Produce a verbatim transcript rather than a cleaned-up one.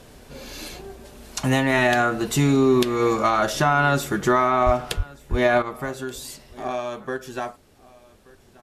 And then we have the two uh, Shanas for draw. We have a Professor uh, Birch's op